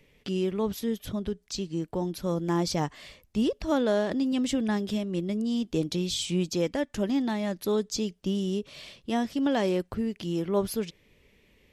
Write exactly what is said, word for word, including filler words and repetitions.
기 롭스 총도 지기 공초 나샤 디토러 니님슈 난케 민니 덴지 슈제다 톨레나야 조직디 야 히말라야 쿠기 롭스